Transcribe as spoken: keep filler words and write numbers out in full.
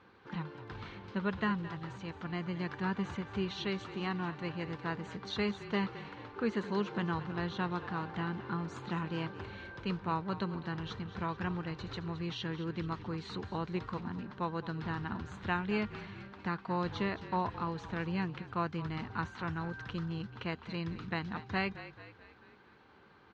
Dobar dan, danas je ponedjeljak dvadeset šesti januar dve hiljade dvadeset šeste. koji se službeno obilježava kao Dan Australije. Tim povodom u današnjem programu reći ćemo više o ljudima koji su odlikovani povodom Dana Australije, također o Australijanki godine astronautkinji Catherine Bena Pegg,